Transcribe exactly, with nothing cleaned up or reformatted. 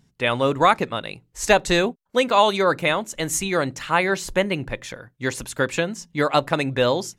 Download Rocket Money. Step two, link all your accounts and see your entire spending picture, your subscriptions, your upcoming bills,